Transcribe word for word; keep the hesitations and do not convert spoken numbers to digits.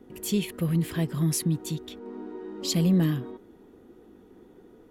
Actif pour une fragrance mythique. Shalimar.